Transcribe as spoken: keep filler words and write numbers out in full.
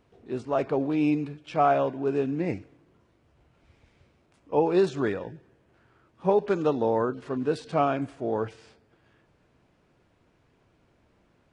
is like a weaned child within me. O Israel, hope in the Lord from this time forth